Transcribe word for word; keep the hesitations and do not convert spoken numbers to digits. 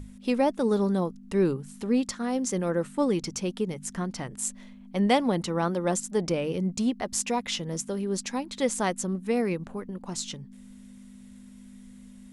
He read the little note through three times in order fully to take in its contents, and then went around the rest of the day in deep abstraction as though he was trying to decide some very important question.